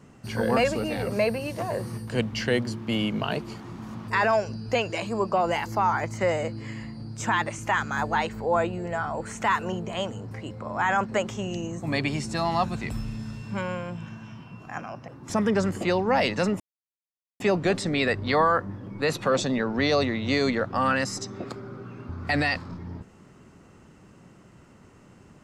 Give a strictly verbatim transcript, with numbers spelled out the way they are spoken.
Maybe he, him. maybe he does. Could Triggs be Mike? I don't think that he would go that far to try to stop my life or, you know, stop me dating people. I don't think he's... Well, maybe he's still in love with you. Hmm, I don't think... Something doesn't feel right. It doesn't feel good to me that you're this person, you're real, you're you, you're honest, and that